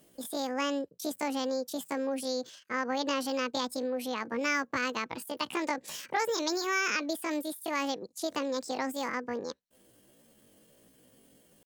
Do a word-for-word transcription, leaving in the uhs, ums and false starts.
si len čisto ženy, čisto muži, alebo jedna žena, piati muži, alebo naopak a proste tak som to rôzne menila, aby som zistila, že či je tam nejaký rozdiel alebo nie.